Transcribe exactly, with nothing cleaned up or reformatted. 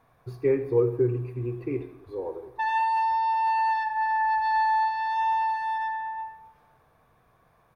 Das Geld soll für Liquidität sorgen.